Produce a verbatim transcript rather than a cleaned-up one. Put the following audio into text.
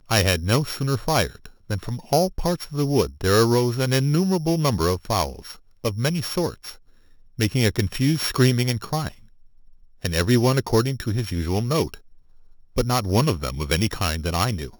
I had no sooner fired than from all parts of the wood there arose an innumerable number of fowls, of many sorts, making a confused screaming and crying, and every one according to his usual note, but not one of them of any kind that I knew.